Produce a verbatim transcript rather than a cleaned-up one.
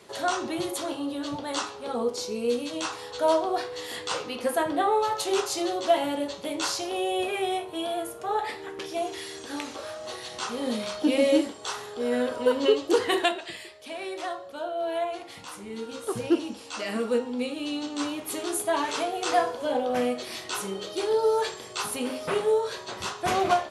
come between you and your chick. Go, baby, cause I know I treat you better than she is. Boy, I can't, oh, yeah, yeah, yeah, mm-hmm. Can't help but wait till you see that with me you need to start. Can't help but wait till you see you.